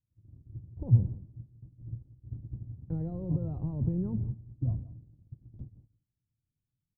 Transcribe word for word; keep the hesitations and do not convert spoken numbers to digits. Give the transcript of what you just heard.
And I got a little bit of that jalapeno. Yeah.